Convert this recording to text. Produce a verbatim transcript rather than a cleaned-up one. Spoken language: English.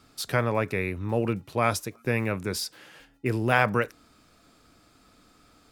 It's kind of like a molded plastic thing of this elaborate